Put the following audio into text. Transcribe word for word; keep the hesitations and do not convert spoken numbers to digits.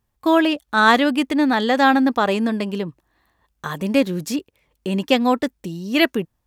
broccoli ആരോഗ്യത്തിന് നല്ലതാണെന്ന് പറയുന്നുണ്ടെങ്കിലും അതിൻറെ രുചി എനിക്കങ്ങോട്ട് തീരെ പി